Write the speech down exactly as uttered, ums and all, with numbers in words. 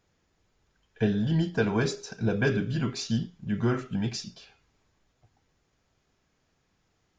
Elle limite à l'ouest la baie de Biloxi du golfe du Mexique.